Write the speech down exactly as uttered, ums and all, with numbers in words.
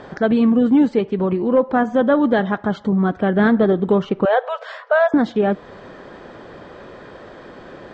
مطلب امروز نیوز اعتباری او را پس زده و در حقش تهمت کردند به دادگاه شکایت برد و از نشریات